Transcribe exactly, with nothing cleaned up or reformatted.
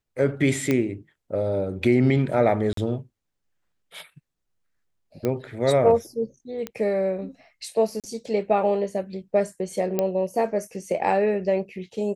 un P C euh, gaming à la maison. Donc Je voilà. pense aussi que, je pense aussi que les parents ne s'appliquent pas spécialement dans ça parce que c'est à eux d'inculquer